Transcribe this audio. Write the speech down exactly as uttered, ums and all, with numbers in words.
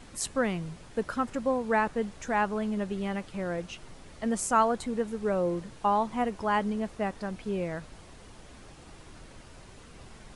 Spring, the comfortable, rapid traveling in a Vienna carriage, and the solitude of the road all had a gladdening effect on Pierre.